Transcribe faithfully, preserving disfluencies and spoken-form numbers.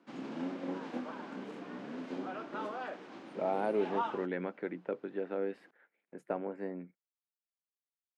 Claro, ese es el problema que ahorita pues ya sabes, estamos en,